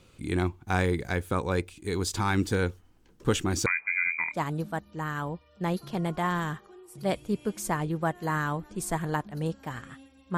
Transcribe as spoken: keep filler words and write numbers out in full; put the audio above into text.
You know, I, I felt like it was time to push myself อาจารย์อยู่วัดลาวในแคนาดาและที่ปรึกษาอยู่วัดลาวที่สหรัฐอเมริกา